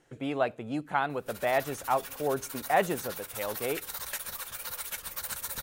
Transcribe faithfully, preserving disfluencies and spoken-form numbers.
to be like the Yukon with the badges out towards the edges of the tailgate.